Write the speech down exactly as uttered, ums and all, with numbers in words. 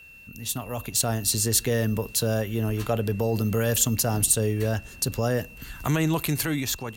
It's not rocket science, is this game, but uh, you know, you've got to be bold and brave sometimes to uh, to play it. I mean, looking through your squad,